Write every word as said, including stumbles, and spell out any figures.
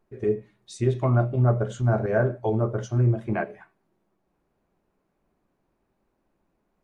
si es con una persona real o una persona imaginaria.